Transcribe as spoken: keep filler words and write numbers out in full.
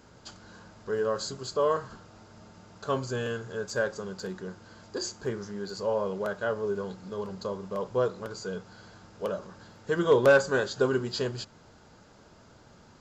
Rated R Superstar comes in and attacks Undertaker. This pay-per-view is just all out of whack. I really don't know what I'm talking about, but like I said, whatever. Here we go, last match, W W E Championship.